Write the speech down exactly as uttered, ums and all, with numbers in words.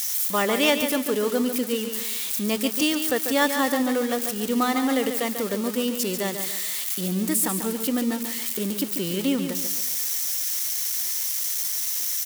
വളരെയധികം പുരോഗമിക്കുകയും നെഗറ്റീവ് പ്രത്യാഘാതങ്ങളുള്ള തീരുമാനങ്ങൾ എടുക്കാൻ തുടങ്ങുകയും ചെയ്താൽ എന്ത് സംഭവിക്കുമെന്ന് എനിക്ക് പേടിയുണ്ട്.